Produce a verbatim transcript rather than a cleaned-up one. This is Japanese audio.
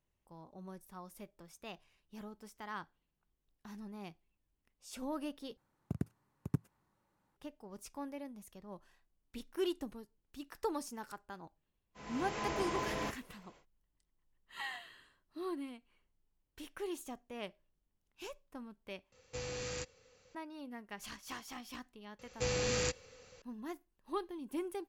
こう重さをセットしてやろうとしたら、あのね衝撃、結構落ち込んでるんですけど、びっくりともびくともしなかったの。全く動かなかったの。もうねびっくりしちゃって、えっと思って、何なんかシャッシャッシャッシャッってやってたのに、もうま本当に全然